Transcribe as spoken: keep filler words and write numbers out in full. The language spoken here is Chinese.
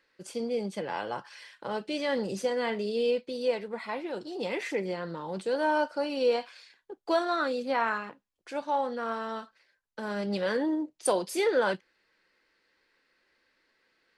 亲近起来了。呃，毕竟你现在离毕业这不是还是有一年时间嘛，我觉得可以观望一下。之后呢，呃，你们走近了